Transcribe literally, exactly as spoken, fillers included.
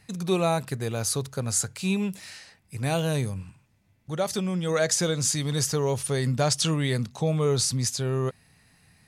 גדולה כדי לעשות כאן עסקים. הנה הרעיון. Good afternoon, Your Excellency, Minister of Industry and Commerce, Mister